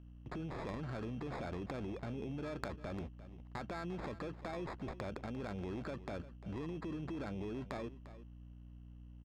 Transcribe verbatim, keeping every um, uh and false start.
इथून शेण हाडून ते सारयताली आनी उमऱ्यार काडटाली. आतां आमी फकत टायल्स पुसतात आनी रांगोळी काडटात, जेणे करून ती रांगोळी टायल्स